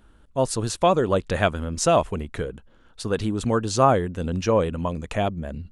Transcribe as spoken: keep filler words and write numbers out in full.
Also, his father liked to have him himself when he could, so that he was more desired than enjoyed among the cabmen.